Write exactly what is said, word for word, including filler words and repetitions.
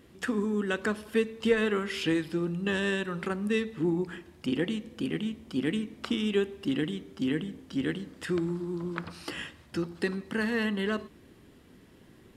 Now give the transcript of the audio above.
Tout la cafetière chez donner un rendez-vous. Tirari, tirari, tirari, tira, tirari, tirari, tirari, tout. Tout en prenne la